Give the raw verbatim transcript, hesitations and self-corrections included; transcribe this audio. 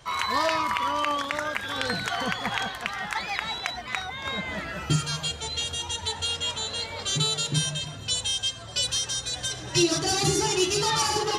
Otro, otro. Y otra vez ese gritito para su